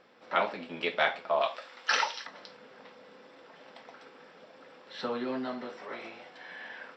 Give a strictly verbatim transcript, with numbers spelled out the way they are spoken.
I don't think you can get back up. So you're number three.